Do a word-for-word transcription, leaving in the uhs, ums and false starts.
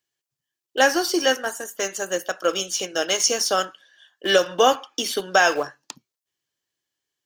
Las dos islas más extensas de esta provincia indonesia son Lombok y Sumbawa.